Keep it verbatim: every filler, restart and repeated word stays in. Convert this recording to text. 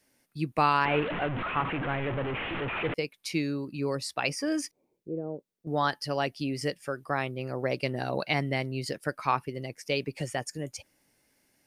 you buy a coffee grinder that is specific to your spices. You don't want to like use it for grinding oregano and then use it for coffee the next day because that's going to take